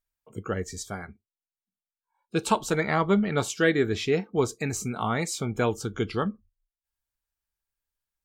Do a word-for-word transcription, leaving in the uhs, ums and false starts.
of The Greatest Fan. The top-selling album in Australia this year was Innocent Eyes from Delta Goodrem.